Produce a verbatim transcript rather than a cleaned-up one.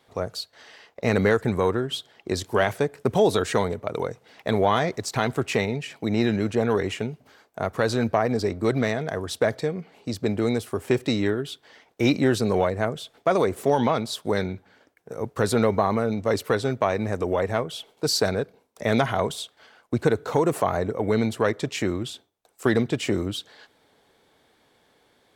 complex, and American voters is graphic. The polls are showing it, by the way. And why? It's time for change. We need a new generation. Uh, President Biden is a good man. I respect him. He's been doing this for fifty years, eight years in the White House. By the way, four months when uh, President Obama and Vice President Biden had the White House, the Senate, and the House. We could have codified a women's right to choose, freedom to choose.